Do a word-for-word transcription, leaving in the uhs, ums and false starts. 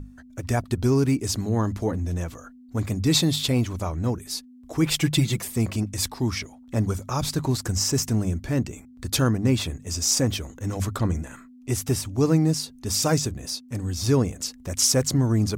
Adaptability is more important than ever. When conditions change without notice, quick strategic thinking is crucial. And with obstacles consistently impending, determination is essential in overcoming them. It's this willingness, decisiveness, and resilience that sets Marines apart.